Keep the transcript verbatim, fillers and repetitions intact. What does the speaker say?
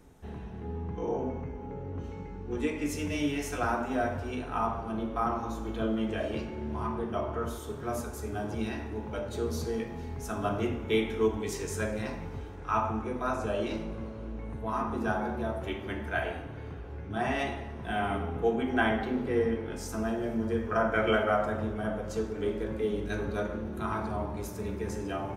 तो मुझे किसी ने ये सलाह दिया कि आप मणिपाल हॉस्पिटल में जाइए, वहाँ पे डॉक्टर शुक्ला सक्सेना जी हैं, वो बच्चों से संबंधित पेट रोग विशेषज्ञ हैं। आप उनके पास जाइए, वहाँ पे जाकर के आप ट्रीटमेंट कराइए। मैं कोविड नाइन्टीन के समय में मुझे बड़ा डर लग रहा था कि मैं बच्चे को लेकर के इधर उधर कहाँ जाऊँ, किस तरीके से जाऊँ।